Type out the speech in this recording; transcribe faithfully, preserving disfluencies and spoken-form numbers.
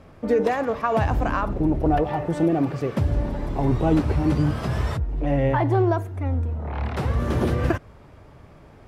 جدان وحاوي أفرع أب كون قناة وحنا كوسا منا مكسي I will buy you candy. I don't love candy.